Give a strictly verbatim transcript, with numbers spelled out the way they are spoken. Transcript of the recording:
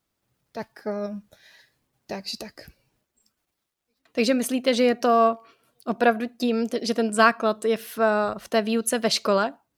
Tak, takže tak. Takže myslíte, že je to opravdu tím, že ten základ je v, v té výuce ve škole